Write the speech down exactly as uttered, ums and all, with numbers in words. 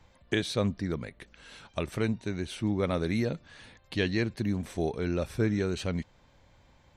es Santi Domecq, al frente de su ganadería, que ayer triunfó en la feria de San